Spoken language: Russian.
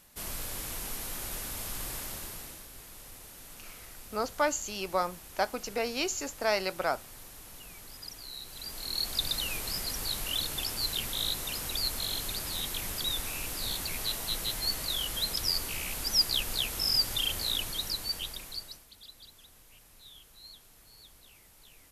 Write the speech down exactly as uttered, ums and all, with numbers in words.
Ну спасибо. Так у тебя есть сестра или брат?